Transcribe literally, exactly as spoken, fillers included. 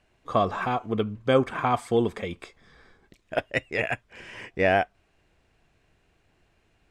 called ha- with about half full of cake. yeah, yeah.